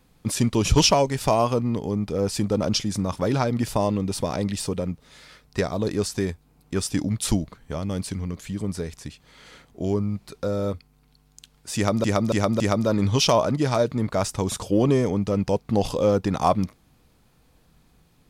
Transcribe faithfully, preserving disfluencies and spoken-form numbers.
und sind durch Hirschau gefahren und äh, sind dann anschließend nach Weilheim gefahren und das war eigentlich so dann der allererste erste Umzug, ja, neunzehnhundertvierundsechzig. Und äh, sie haben, die haben, die haben, die haben dann in Hirschau angehalten im Gasthaus Krone und dann dort noch äh, den Abend